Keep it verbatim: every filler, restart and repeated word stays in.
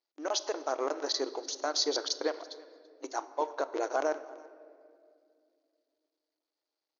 No estem parlant de circumstàncies extremes, ni tampoc que aplegaren